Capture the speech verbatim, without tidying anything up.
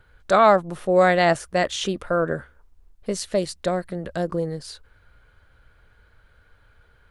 Starve before I'd ask that sheep herder. His face darkened ugliness.